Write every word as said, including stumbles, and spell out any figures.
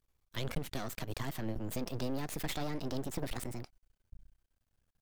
Einkünfte aus Kapitalvermögen sind in dem Jahr zu versteuern, in dem sie zugeflossen sind.